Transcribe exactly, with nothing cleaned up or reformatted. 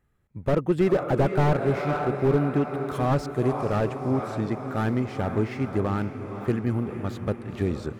برگزیدٕ اداکار رشی کپوٗرن دِیُت خاص کٔرِتھ راجپوٗت سٕنٛزِ کامہِ شابٲشی دِوان فِلمہِ ہُنٛد مثبت جٲیزٕ۔